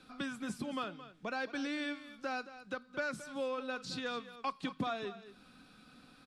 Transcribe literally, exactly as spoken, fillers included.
businesswoman, but I believe that the best role that she has occupied